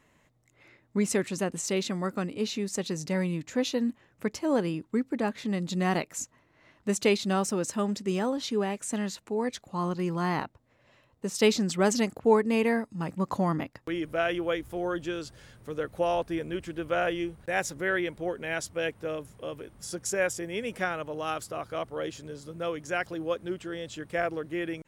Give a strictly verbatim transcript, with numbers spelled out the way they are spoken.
Researchers at the station work on issues such as dairy nutrition, fertility, reproduction, and genetics. The station also is home to the L S U Ag Center's Forage Quality Lab. The station's resident coordinator, Mike McCormick. We evaluate forages for their quality and nutritive value. That's a very important aspect of, of success in any kind of a livestock operation, is to know exactly what nutrients your cattle are getting.